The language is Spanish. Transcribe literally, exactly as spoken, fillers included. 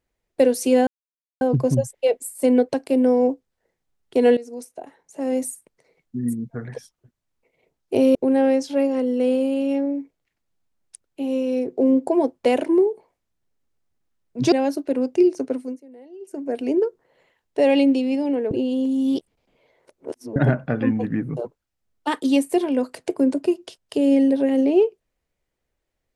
pero sí he dado Ujú. cosas que se nota que no, que no les gusta, ¿sabes? Híjoles. Eh, una vez regalé eh, un como termo. Yo era súper útil, súper funcional, súper lindo, pero el individuo no lo... Y pues tuvo que Al un individuo. poquito. Ah, y este reloj que te cuento que, que, que le regalé,